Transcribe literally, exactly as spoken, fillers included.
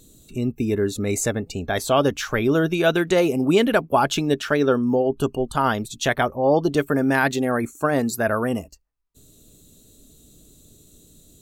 in theaters May seventeenth. I saw the trailer the other day, and we ended up watching the trailer multiple times to check out all the different imaginary friends that are in it.